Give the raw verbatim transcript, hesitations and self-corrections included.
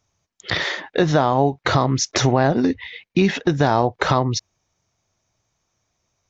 Thou comest well, if thou comest.